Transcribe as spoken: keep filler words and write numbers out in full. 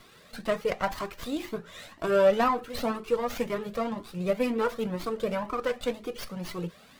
tout à fait attractif. Euh, là en plus en l'occurrence ces derniers temps, donc il y avait une offre, il me semble qu'elle est encore d'actualité puisqu'on est sur les